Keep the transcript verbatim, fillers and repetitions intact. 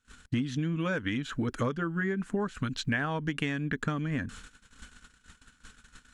These new levies, with other reinforcements, now began to come in.